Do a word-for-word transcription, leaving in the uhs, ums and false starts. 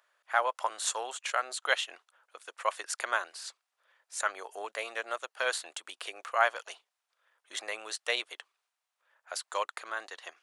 How upon Saul's transgression of the prophet's commands, Samuel ordained another person to be king privately, whose name was David, as God commanded him.